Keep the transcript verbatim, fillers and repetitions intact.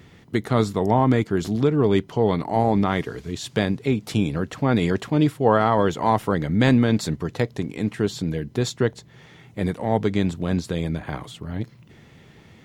because the lawmakers literally pull an all-nighter. They spend eighteen or twenty or twenty-four hours offering amendments and protecting interests in their districts, and it all begins Wednesday in the House, right?